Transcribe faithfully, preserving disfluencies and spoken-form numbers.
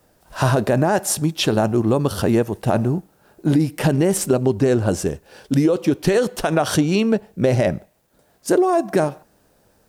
ההגנה העצמית שלנו לא מחייב אותנו להיכנס למודל הזה, להיות יותר תנ"כיים מהם. זה לא האתגר.